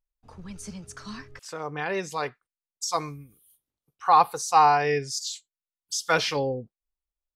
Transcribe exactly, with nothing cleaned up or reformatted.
Coincidence, Clark? So Maddie's like some prophesized special